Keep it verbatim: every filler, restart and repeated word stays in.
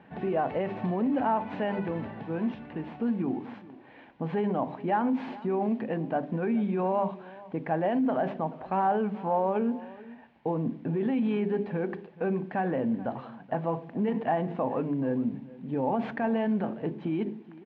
B R F Mundart-Sendung wünscht Christel Jost. Wir sind noch ganz jung in das neue Jahr, der Kalender ist noch prallvoll und wille jede Tag im Kalender. Er wird nicht einfach um einen Jahreskalender, es geht